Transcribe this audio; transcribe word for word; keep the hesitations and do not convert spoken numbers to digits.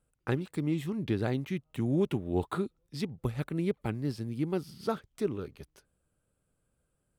امہ قمیضہ ہنٛد ڈیزاین چھ تیُوت ووکھٕ ز بہٕ ہیٚکہٕ نہٕ یہ پننہ زندگی منٛز زانٛہہ تہ لٲگتھ۔